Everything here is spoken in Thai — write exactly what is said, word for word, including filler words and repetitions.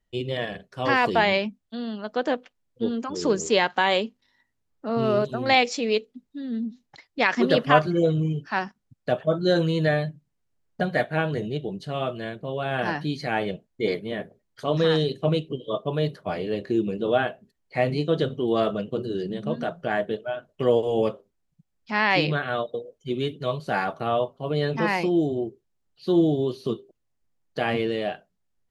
นี่เนี่ยเข้าสิพาไปงอืมแล้วก็จะอืมต้องโอ้โหสูญเสียไปเอออืมอืมต้องแลกชีวิตอืมอยากให้พูดแต่พล็อมีภาคตเรื่องนี้ค่ะแต่พล็อตเรื่องนี้นะตั้งแต่ภาคหนึ่งนี่ผมชอบนะเพราะว่าพี่ค่ะชายอย่างเดชเนี่ยเขาไม่ค่ะเขาไม่กลัวเขาไม่ถอยเลยคือเหมือนกับว่าแทนที่เขาจะกลัวเหมือนคนอื่นเนี่ยเขาอืมกลับกลายเป็นว่าโกรธใช่ที่มาเอาชีวิตน้องสาวเขาเพราะไม่งั้นใช่ เขาสู้สู้สุดใจเลยอ่ะ